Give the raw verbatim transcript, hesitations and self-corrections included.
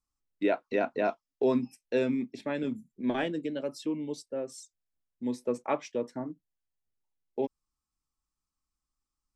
Ja, ja, ja. Und ähm, ich meine, meine Generation muss das, muss das abstottern. Und